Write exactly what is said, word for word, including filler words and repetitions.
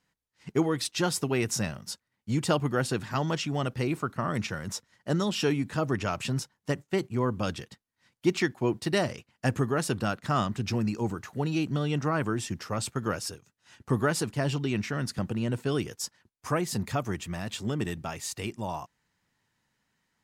It works just the way it sounds. You tell Progressive how much you want to pay for car insurance, and they'll show you coverage options that fit your budget. Get your quote today at Progressive dot com to join the over twenty-eight million drivers who trust Progressive. Progressive Casualty Insurance Company and Affiliates. Price and coverage match limited by state law.